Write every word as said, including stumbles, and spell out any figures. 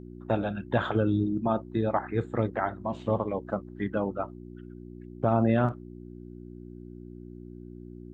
مثلا الدخل المادي راح يفرق عن مصر لو كنت في دولة ثانية.